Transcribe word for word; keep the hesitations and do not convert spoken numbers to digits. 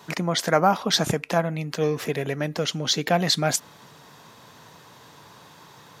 Los últimos trabajos aceptaron introducir elementos musicales más